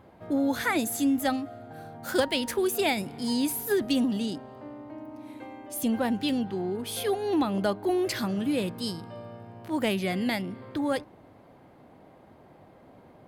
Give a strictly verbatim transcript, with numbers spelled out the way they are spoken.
武汉新增，河北出现疑似病例。新冠病毒凶猛的攻城略地，不给人们多